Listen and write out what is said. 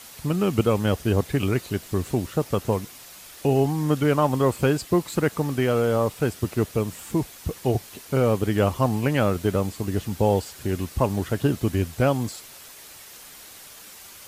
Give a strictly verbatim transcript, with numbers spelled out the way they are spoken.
Men nu bedömer jag att vi har tillräckligt för att fortsätta ett tag. Om du är en användare av Facebook så rekommenderar jag Facebookgruppen F U P och övriga handlingar. Det är den som ligger som bas till Palmemordsarkivet och det är den